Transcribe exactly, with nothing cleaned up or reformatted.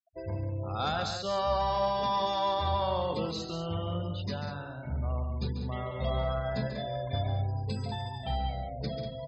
I saw the sunshine on my life.